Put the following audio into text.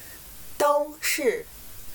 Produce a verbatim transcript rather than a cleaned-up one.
都是